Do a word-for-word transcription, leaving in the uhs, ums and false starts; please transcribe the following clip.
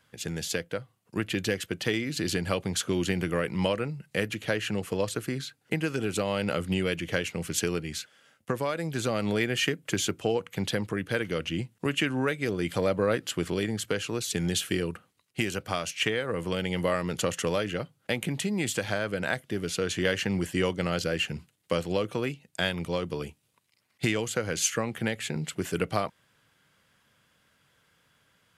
It's in this sector. Richard's expertise is in helping schools integrate modern educational philosophies into the design of new educational facilities. Providing design leadership to support contemporary pedagogy, Richard regularly collaborates with leading specialists in this field. He is a past chair of Learning Environments Australasia and continues to have an active association with the organisation, both locally and globally. He also has strong connections with the Department